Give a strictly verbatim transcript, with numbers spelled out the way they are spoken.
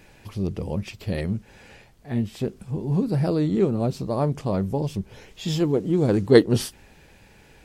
To the door, and she came, and she said, who, who the hell are you? And I said, I'm Clive Balsam. She said, well, you had a great mistake.